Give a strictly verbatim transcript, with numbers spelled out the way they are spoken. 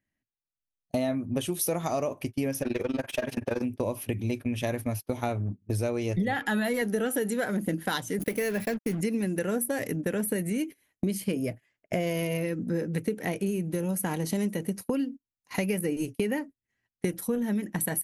يعني بشوف صراحة آراء كتير، مثلا اللي يقول لك مش عارف انت لازم تقف رجليك مش عارف مفتوحة بزاوية. لا، ما هي الدراسة دي بقى ما تنفعش، انت كده دخلت الدين من دراسة، الدراسة دي مش هي. آه ب- بتبقى ايه الدراسة؟ علشان انت تدخل حاجة زي كده، تدخلها من أساسها.